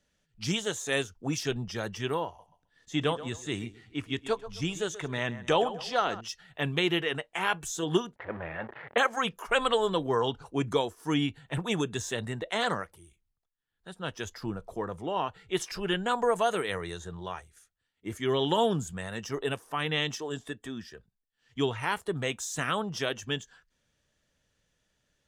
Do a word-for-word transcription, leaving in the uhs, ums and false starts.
Jesus says we shouldn't judge at all. See, don't you see, if you took Jesus' command, don't judge, and made it an absolute command, every criminal in the world would go free and we would descend into anarchy. That's not just true in a court of law, it's true in a number of other areas in life. If you're a loans manager in a financial institution, you'll have to make sound judgments